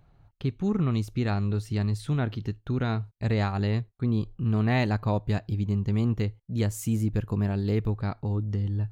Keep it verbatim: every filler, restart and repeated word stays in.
che pur non ispirandosi a nessuna architettura reale, quindi non è la copia evidentemente di Assisi per come era all'epoca o del